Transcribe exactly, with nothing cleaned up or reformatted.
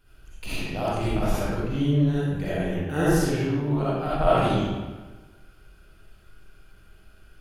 Marty par sa copine gagne un séjour à Paris.